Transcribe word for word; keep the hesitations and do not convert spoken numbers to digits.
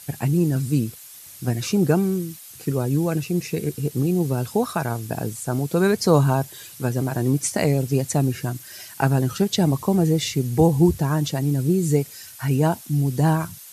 אני נביא, ואנשים גם, כאילו היו אנשים שהאמינו והלכו אחריו, ואז שמו אותו בבית סוהר, ואז אמר אני מצטער ויצא משם. אבל אני חושבת שהמקום הזה שבו הוא טען שאני נביא, זה היה מודע